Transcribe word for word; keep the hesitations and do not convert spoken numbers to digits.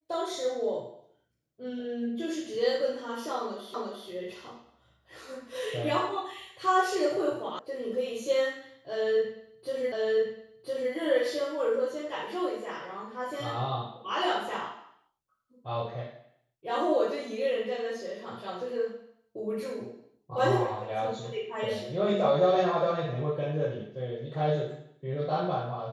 当时我，嗯，就是直接跟他上了上了雪场，然对。后他是会滑，就是你可以先，呃，就是呃，就是热热身，或者说先感受一下，然后他先啊。滑两下。OK。然后我就一个人站在雪场上，就是无助，完全不知哦，道从哪了解。里开对，始。因为你找个教练的话，教练肯定会跟着你。对，一开始比如说单板的话，